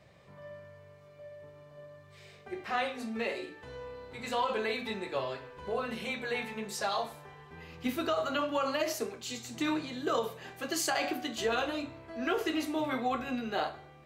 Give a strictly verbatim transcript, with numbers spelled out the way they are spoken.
It pains me because I believed in the guy more than he believed in himself. You forgot the number one lesson, which is to do what you love for the sake of the journey. Nothing is more rewarding than that.